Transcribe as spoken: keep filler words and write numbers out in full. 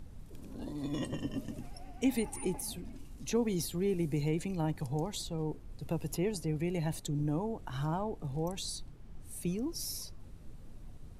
If it, it's Joey is really behaving like a horse, so the puppeteers, they really have to know how a horse feels